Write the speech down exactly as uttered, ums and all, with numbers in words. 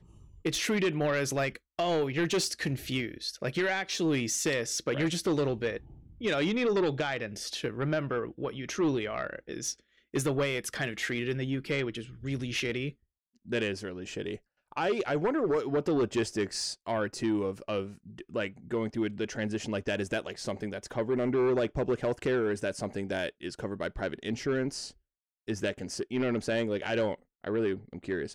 it's treated more as like, oh, you're just confused. Like you're actually cis, but right. you're just a little bit, you know, you need a little guidance to remember what you truly are is, is the way it's kind of treated in the U K, which is really shitty. That is really shitty. I, I wonder what, what the logistics are too of, of like going through the transition like that. Is that like something that's covered under like public health care, or is that something that is covered by private insurance? Is that, cons- you know what I'm saying? Like, I don't, I really, I'm curious.